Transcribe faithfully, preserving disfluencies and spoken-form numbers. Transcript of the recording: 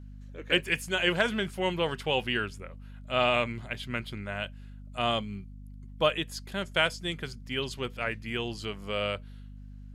Okay. It, it's not. It hasn't been formed over twelve years though. Um, I should mention that. Um, but it's kind of fascinating because it deals with ideals of uh,